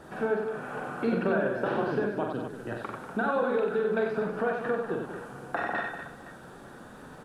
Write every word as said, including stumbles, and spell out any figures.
First, eclairs, that was simple. Yes. Now what we're going to do is make some fresh custard.